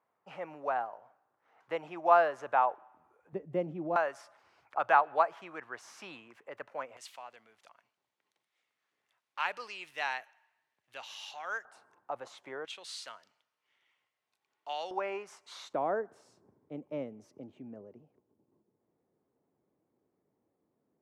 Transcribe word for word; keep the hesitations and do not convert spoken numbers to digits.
him well than he was about than he was about what he would receive at the point his father moved on. I believe that the heart of a spiritual son always starts and ends in humility.